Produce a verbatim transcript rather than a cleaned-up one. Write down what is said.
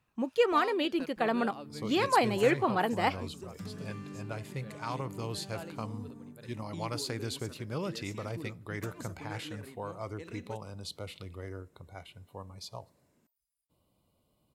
முக்கியமான மீட்டிங்க்கு கிளம்பணும். ஏமா என்ன எழுப்ப மறந்த? And I think out of those have come, you know, I want to say this with humility, but I think greater compassion for other people and especially greater compassion for myself.